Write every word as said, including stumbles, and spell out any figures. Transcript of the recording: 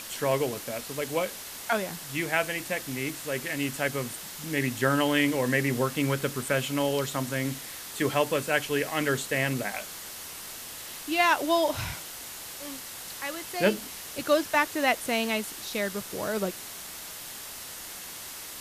struggle with that. So like what, oh yeah. Do you have any techniques, like any type of maybe journaling or maybe working with a professional or something to help us actually understand that? Yeah, well, I would say yep. It goes back to that saying I shared before, like